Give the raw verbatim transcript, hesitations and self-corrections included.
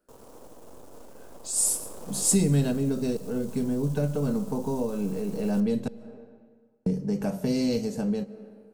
Sí, mira, a mí lo que, lo que me gusta esto, bueno, un poco el, el- el ambiente de, de cafés, ese ambiente